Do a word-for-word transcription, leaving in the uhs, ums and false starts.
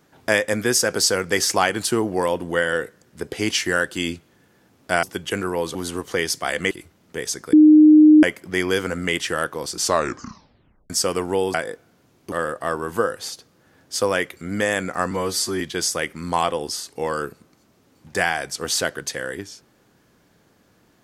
Uh, in this episode, they slide into a world where the patriarchy, uh, the gender roles, was replaced by a matey, basically. Like, they live in a matriarchal society. And so the roles are, are reversed. So, like, men are mostly just, like, models or dads or secretaries.